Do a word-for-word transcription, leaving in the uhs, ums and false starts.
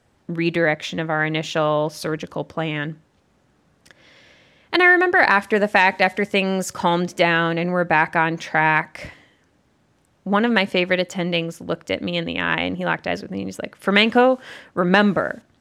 redirection of our initial surgical plan. And I remember after the fact, after things calmed down and we're back on track, one of my favorite attendings looked at me in the eye and he locked eyes with me and he's like, Fomenko, remember,